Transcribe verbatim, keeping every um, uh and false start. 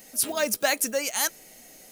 That's why it's back today, and